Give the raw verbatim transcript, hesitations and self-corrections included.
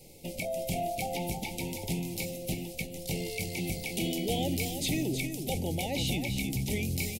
One, two, buckle my shoe. Three,